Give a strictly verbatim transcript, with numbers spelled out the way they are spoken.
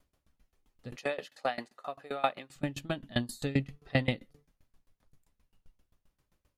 The church claimed copyright infringement and sued Pennant.